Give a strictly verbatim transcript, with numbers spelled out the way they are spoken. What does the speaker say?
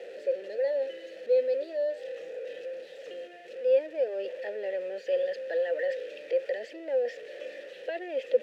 segundo grado. Bienvenidos. El día de hoy hablaremos de las palabras tetrasílabas. Para esto